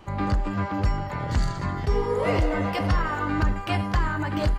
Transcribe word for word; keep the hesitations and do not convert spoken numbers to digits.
Ma che fa, ma che fa, ma che